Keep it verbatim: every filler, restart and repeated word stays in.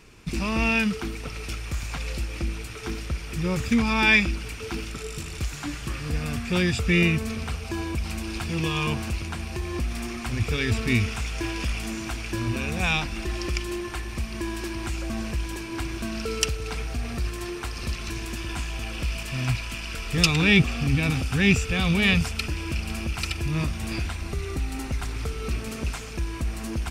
Time. Go up too high. You're gonna kill your speed. Too low. You're gonna kill your speed. Let it out. Okay. You got a lake. You got to race downwind. Well,